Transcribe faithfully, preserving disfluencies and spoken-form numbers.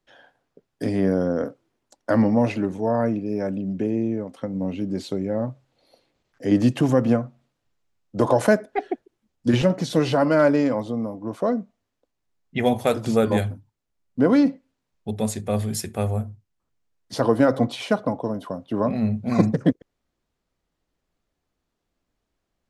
Et euh, à un moment, je le vois, il est à Limbé en train de manger des soya et il dit tout va bien. Donc en fait, les gens qui sont jamais allés en zone anglophone Ils vont croire se que tout disent, va bon, bien. mais oui, Pourtant, c'est pas vrai, c'est pas vrai. ça revient à ton t-shirt encore une fois, tu vois. Hmm, hmm.